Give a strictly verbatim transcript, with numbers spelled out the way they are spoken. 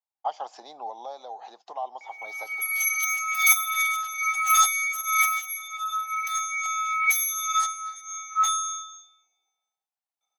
عشر سنين والله لو حلفت له على المصحف ما يصدق.